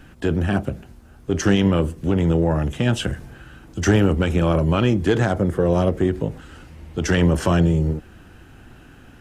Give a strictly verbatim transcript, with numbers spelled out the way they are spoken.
didn't happen. The dream of winning the war on cancer, the dream of making a lot of money did happen for a lot of people. The dream of finding